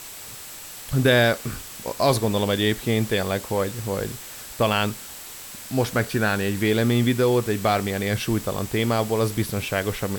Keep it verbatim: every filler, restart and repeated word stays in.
De azt gondolom egyébként tényleg, hogy, hogy talán most megcsinálni egy véleményvideót, egy bármilyen ilyen súlytalan témából, az biztonságosabb,